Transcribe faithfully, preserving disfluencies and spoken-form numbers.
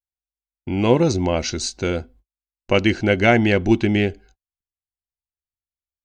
но размашисто. Под их ногами, обутыми